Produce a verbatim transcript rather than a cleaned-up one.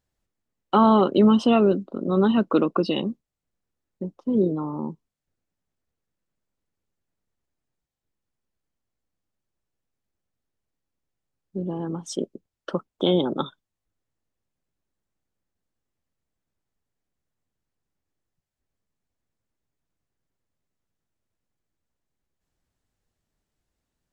ああ、今調べるとななひゃくろくじゅうえん。めっちゃいいな。羨ましい。特権やな。